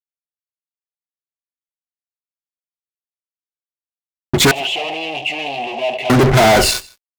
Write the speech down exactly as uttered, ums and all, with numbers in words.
Which Hashanah's dream did not come to pass.